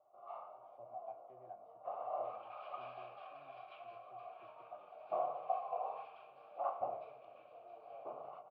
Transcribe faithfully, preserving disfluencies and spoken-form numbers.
forma parte de la meseta brasileña, siendo uno de sus principales.